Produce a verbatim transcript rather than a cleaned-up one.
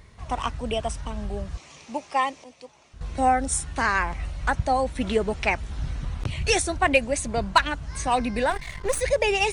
Ntar aku di atas panggung, bukan untuk porn star atau video bokep. Iya sumpah deh, gue sebel banget selalu dibilang lu suka B D S